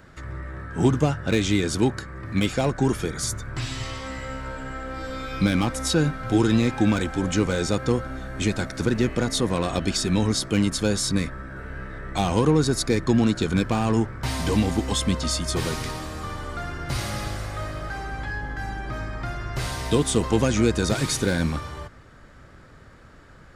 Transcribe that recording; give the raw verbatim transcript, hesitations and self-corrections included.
Hudba, režie, zvuk Michal Kurfürst. Mé matce, Purně Kumary Purdžové, za to, že tak tvrdě pracovala, abych si mohl splnit své sny. A horolezecké komunitě v Nepálu, domovu osmitisícovek. To, co považujete za extrém,